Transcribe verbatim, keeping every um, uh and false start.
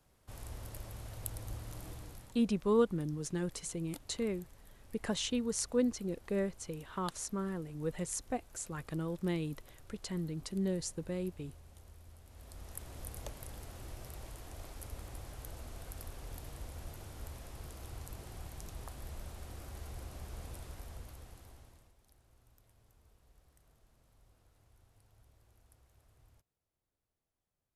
Edie Boardman was noticing it too, because she was squinting at Gertie, half smiling, with her specs like an old maid, pretending to nurse the baby.